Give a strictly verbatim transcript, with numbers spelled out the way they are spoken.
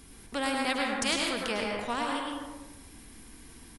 But I never did forget quite.